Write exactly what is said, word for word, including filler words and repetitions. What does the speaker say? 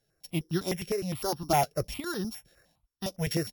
You're educating yourself about appearance, which is